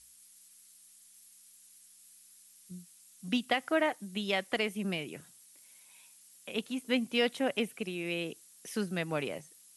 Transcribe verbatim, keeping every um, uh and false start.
Bitácora, día tres y medio. equis veintiocho escribe sus memorias.